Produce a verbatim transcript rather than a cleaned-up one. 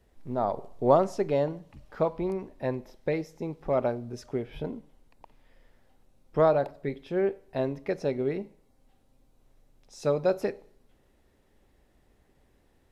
Now, once again, copying and pasting product description, product picture and category. So that's it.